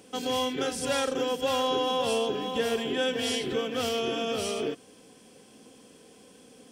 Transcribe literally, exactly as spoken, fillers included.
تمام سر و بام گریه میکنم.